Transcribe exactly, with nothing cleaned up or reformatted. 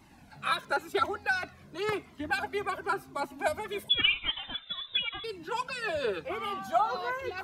Ach, das ist Jahrhundert. Nee, wir machen, wir machen was, was, was, was, was, den Dschungel. In den Dschungel?